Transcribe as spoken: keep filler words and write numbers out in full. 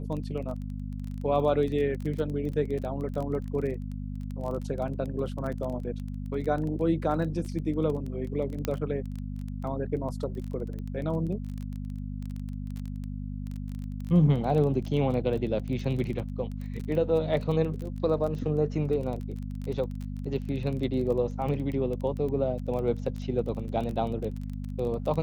Phone ছিল না, ও আবার ওই যে টিউশন বিডি থেকে ডাউনলোড ডাউনলোড করে তোমার হচ্ছে গান টানগুলো শোনাইতো আমাদের। ওই গান ওই গানের যে স্মৃতিগুলো বন্ধু, এগুলো কিন্তু আসলে আমাদেরকে নস্টালজিক করে দেয়, তাই না বন্ধু? হম হম আরে বন্ধু কি মনে করে দিলা ফিউশন বিডি ডট কম, এটা তো এখনের পোলাপান শুনলে চিনবেই না আরকি এসব। এই যে ফিউশন বিডি গুলো, সামির বিডি গুলো, কতগুলা তোমার ওয়েবসাইট ছিল তখন গানের ডাউনলোডের। তো তখন